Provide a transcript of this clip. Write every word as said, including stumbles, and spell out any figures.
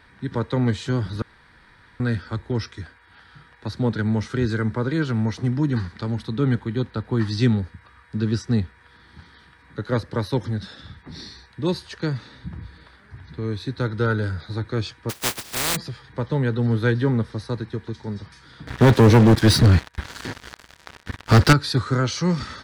И потом еще окошки. Посмотрим, может фрезером подрежем, может не будем, потому что домик уйдет такой в зиму, до весны. Как раз просохнет досочка, то есть и так далее. Заказчик подписался. Потом, я думаю, зайдем на фасад и теплый контур. Это уже будет весной. А так все хорошо.